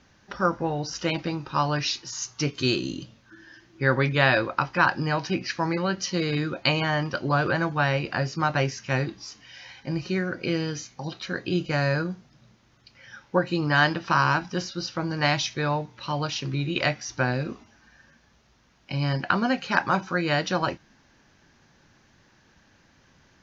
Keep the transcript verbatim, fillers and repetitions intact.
purple stamping polish sticky. Here we go. I've got Nail Techs Formula two and Low and Away as my base coats. And here is Alter Ego working nine to five. This was from the Nashville Polish and Beauty Expo. And I'm going to cap my free edge. I like